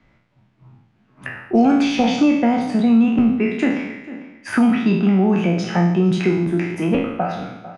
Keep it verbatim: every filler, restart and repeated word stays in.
Үүнд шашны байр суурийг нийгэмд бэвжүүлэх, сүм хийдийн үйл ажиллагаанд дэмжлэг үзүүлэх зэрэг болно.